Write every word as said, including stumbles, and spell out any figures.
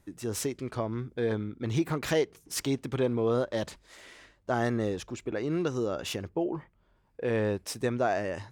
de havde set den komme. Øhm, men helt konkret skete det på den måde, at der er en øh, skuespillerinde, der hedder Jeanne Bol. Øh, til dem, der er